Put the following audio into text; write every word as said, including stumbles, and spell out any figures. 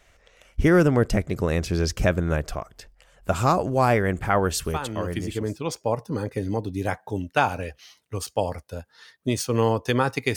Here are the more technical answers as Kevin and I talked. The hot wire and power switch fanno are fisicamente lo sport, ma anche il modo di raccontare lo sport. Quindi sono tematiche